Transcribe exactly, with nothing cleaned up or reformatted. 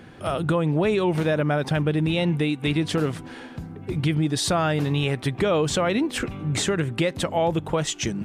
uh, going way over that amount of time, but in the end, they, they did sort of give me the sign and he had to go, so I didn't tr- sort of get to all the questions.